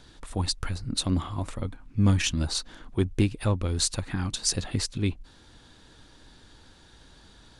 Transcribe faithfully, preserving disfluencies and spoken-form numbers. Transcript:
voiced presence on the hearthrug, motionless, with big elbows stuck out, said hastily,